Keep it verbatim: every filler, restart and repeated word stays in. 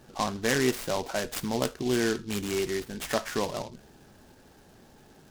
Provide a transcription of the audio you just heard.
on various cell types, molecular mediators, and structural elements.